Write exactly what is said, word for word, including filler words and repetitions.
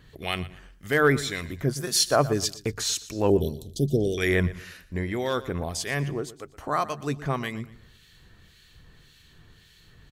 one very soon, because this stuff is exploding, particularly in New York and Los Angeles, but probably coming